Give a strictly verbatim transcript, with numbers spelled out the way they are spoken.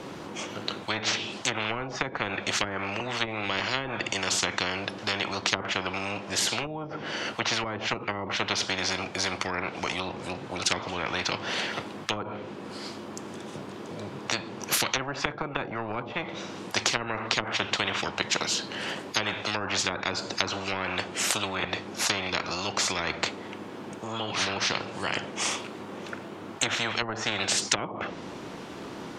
which in one second, if I am moving my hand in a second, then it will capture the the smooth, which is why um, shutter speed is in, is important. But you'll, you'll we'll talk about that later. But the, for every second that you're watching, the camera captured twenty-four pictures, and it merges that as as one fluid thing that looks like motion. Right. If you've ever seen Stop,